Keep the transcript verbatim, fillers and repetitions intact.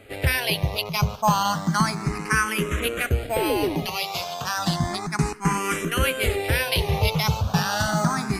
Metallic pickup for noisy metallic pickup for noisy metallic pickup for noisy metallic pickup for noisy